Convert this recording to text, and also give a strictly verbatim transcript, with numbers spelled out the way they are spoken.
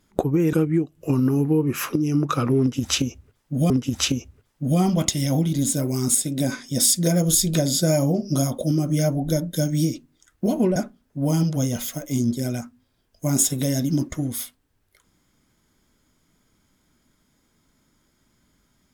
kubeera byo onooba obifunyemu kalungi ki wangi ki. Wambwa teyawuliriza Wansiga, yasigala busigazi awo ng'akuuma bya bugagga bye. Wabula Wambwa yafa enjala. Wansiga yali mutuufu.